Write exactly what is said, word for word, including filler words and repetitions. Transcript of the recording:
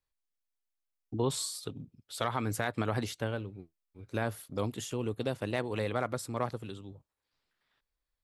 بص، بصراحة من ساعة ما الواحد اشتغل و- واتلهى في دوامة الشغل وكده، فاللعب قليل، بلعب بس مرة واحدة في الأسبوع.